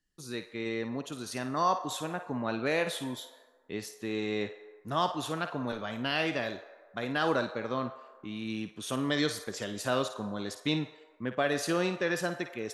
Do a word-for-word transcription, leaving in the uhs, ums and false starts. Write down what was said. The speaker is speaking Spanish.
de que muchos decían, no, pues suena como al Versus, este, no, pues suena como el Binaural, Binaural, perdón, y pues son medios especializados como el Spin. Me pareció interesante que